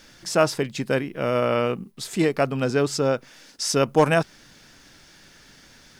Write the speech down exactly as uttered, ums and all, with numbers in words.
Sas, felicitări, fie ca Dumnezeu să, să pornească